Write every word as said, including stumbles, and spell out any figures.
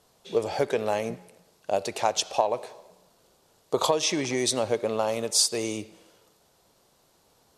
with a hook and line uh, to catch pollock. Because she was using a hook and line, it's the